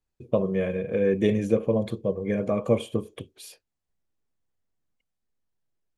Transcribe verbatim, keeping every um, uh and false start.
Tutmadım yani. E, denizde falan tutmadım. Genelde akarsuda tuttuk biz.